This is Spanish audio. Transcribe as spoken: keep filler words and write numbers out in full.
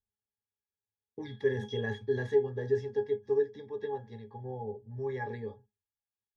Uy, pero es que la, la segunda yo siento que todo el tiempo te mantiene como muy arriba.